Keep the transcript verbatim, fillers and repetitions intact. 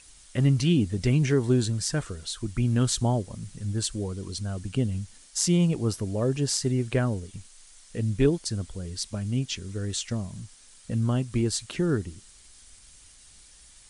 And indeed, the danger of losing Sepphoris would be no small one in this war that was now beginning, seeing it was the largest city of Galilee, and built in a place by nature very strong, and might be a security.